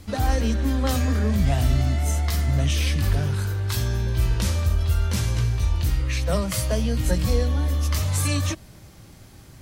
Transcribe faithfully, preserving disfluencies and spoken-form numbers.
дарит вам румянец на щеках. Что остается делать сейчас?